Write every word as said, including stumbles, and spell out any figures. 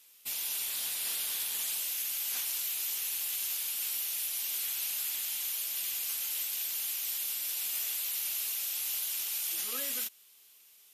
Believe in